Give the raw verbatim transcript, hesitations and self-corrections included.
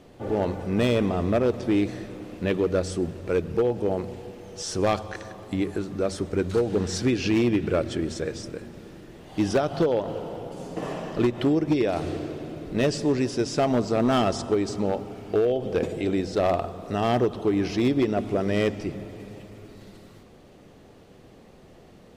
Bogom nema mrtvih, nego da su pred Bogom svak, da su pred Bogom svi živi, braćo i sestre. I zato liturgija ne služi se samo za nas koji smo ovde ili za narod koji živi na planeti.